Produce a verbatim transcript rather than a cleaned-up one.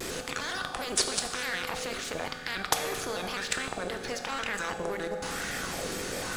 The Crown Prince was very affectionate and careful in his treatment of his daughter that morning.